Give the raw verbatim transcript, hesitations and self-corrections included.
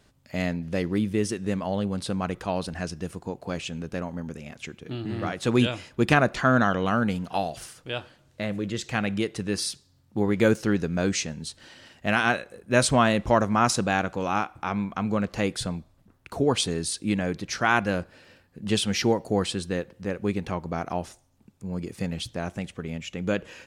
and they revisit them only when somebody calls and has a difficult question that they don't remember the answer to, mm-hmm. right? So we, yeah. we kind of turn our learning off, yeah. and we just kind of get to this where we go through the motions. And I that's why in part of my sabbatical, I, I'm I'm going to take some courses, you know, to try to, just some short courses that, that we can talk about off when we get finished that I think is pretty interesting. But